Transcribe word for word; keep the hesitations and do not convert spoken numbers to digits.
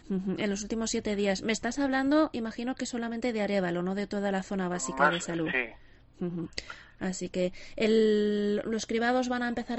En los últimos siete días. Me estás hablando, imagino que solamente de Arévalo, no de toda la zona básica Más, de salud. Sí. Uh-huh. Así que el, los cribados van a empezar